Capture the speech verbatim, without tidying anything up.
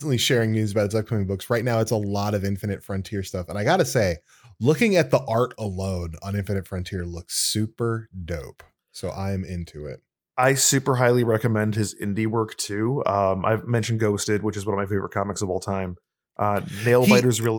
sharing news about its upcoming books. Right now, it's a lot of Infinite Frontier stuff. And I got to say, looking at the art alone on Infinite Frontier looks super dope. So I'm into it. I super highly recommend his indie work too. Um, I've mentioned Ghosted, which is one of my favorite comics of all time. Uh, Nailbiter's he, real.